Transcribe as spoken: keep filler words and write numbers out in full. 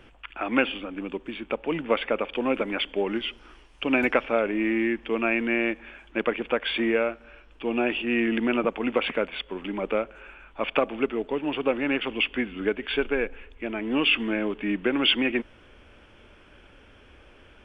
αμέσως να αντιμετωπίσει τα πολύ βασικά, τα αυτονόητα μιας πόλης, το να είναι καθαρή, το να, είναι, να υπάρχει αυταξία, το να έχει λυμμένα τα πολύ βασικά της προβλήματα, αυτά που βλέπει ο κόσμος όταν βγαίνει έξω από το σπίτι του. Γιατί ξέρετε, για να νιώσουμε ότι μπαίνουμε σε μια